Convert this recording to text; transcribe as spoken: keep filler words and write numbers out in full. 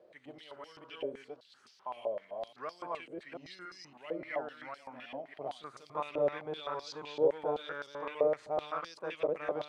to give me a word that's uh, relative to you right here and right now. Prosím, pane, mi dal slovo, které pro nás právě právě